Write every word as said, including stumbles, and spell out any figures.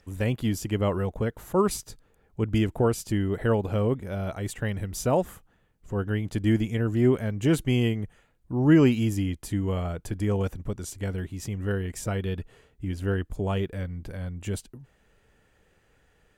thank yous to give out real quick. First would be, of course, to Harold Hogue, uh, Ice Train himself, for agreeing to do the interview and just being really easy to uh, to deal with and put this together. He seemed very excited. He was very polite and and just